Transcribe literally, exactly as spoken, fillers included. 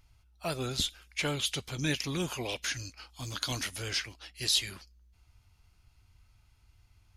Others chose to permit local option on the controversial issue.